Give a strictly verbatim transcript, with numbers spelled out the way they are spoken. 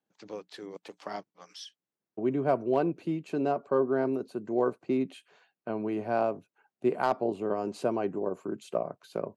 susceptible to, to problems. We do have one peach in that program that's a dwarf peach, and we have the apples are on semi-dwarf rootstock. So